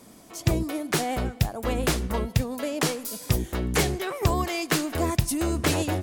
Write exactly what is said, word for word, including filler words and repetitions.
Take me there right away, won't you, baby? Tenderoni, you've got to be